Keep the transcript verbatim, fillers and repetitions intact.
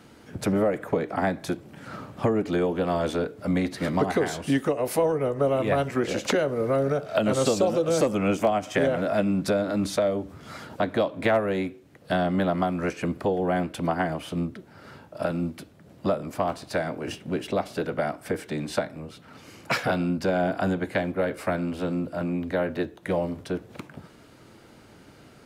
To be very quick, I had to hurriedly organise a, a meeting at my because house. Because you've got a foreigner, Milan yeah, Mandaric, yeah. as chairman and owner, and, and a, a southerner, southerner as vice chairman, yeah. and uh, and so I got Gary, uh, Milan Mandaric, and Paul round to my house and and let them fight it out, which which lasted about fifteen seconds, and uh, and they became great friends, and and Gary did go on to